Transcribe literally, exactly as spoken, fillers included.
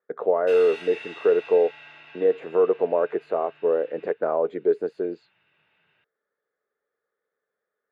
acquirer of mission-critical, niche vertical market software and technology businesses.